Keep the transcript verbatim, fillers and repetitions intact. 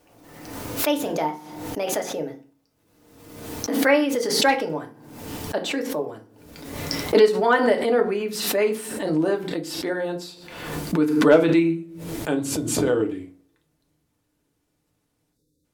Facing death makes us human. The phrase is a striking one, a truthful one. It is one that interweaves faith and lived experience with brevity and sincerity.